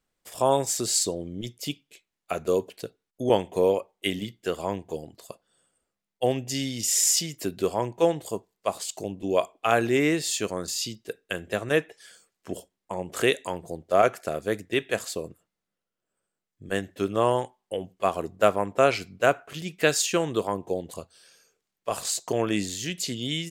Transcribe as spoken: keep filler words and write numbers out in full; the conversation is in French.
France Son Mythique adopte ou encore Élite rencontre. On dit site de rencontre parce qu'on doit aller sur un site internet pour entrer en contact avec des personnes. Maintenant, on parle davantage d'applications de rencontres parce qu'on les utilise